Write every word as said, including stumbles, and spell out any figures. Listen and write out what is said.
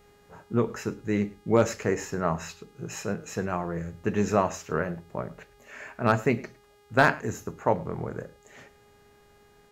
looks at the worst case scenario, the disaster endpoint. And I think that is the problem with it.